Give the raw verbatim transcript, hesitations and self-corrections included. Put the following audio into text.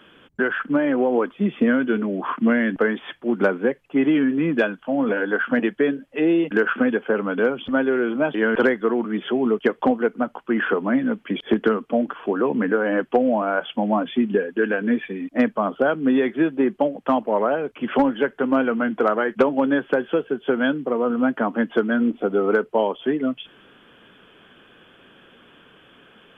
Le chemin Wawati, c'est un de nos chemins principaux de la V E C qui réunit, dans le fond, le, le chemin d'Épine et le chemin de Ferme-Neuve. Malheureusement, il y a un très gros ruisseau là, qui a complètement coupé le chemin. Là, puis c'est un pont qu'il faut là. Mais là, un pont, à ce moment-ci de, de l'année, c'est impensable. Mais il existe des ponts temporaires qui font exactement le même travail. Donc, on installe ça cette semaine. Probablement qu'en fin de semaine, ça devrait passer, là.